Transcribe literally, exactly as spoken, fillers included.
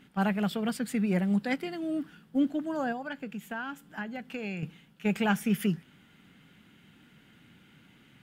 para que las obras se exhibieran. Ustedes tienen un, un cúmulo de obras que quizás haya que, que clasificar.